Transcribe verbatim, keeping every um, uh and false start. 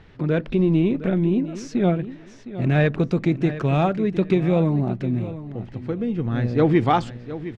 Quando eu era pequenininho, pra mim, nossa senhora. E na época eu toquei teclado e toquei violão lá também. Pô, então foi bem demais. É, e ao vivaço?